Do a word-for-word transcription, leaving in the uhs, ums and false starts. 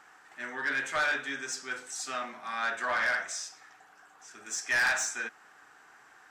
And we're going to try to do this with some uh, dry ice. So this gas that